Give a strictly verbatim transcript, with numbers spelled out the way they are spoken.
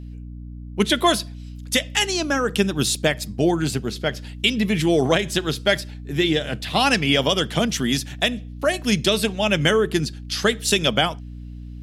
Which, of course, to any American that respects borders, that respects individual rights, that respects the autonomy of other countries, and frankly doesn't want Americans traipsing about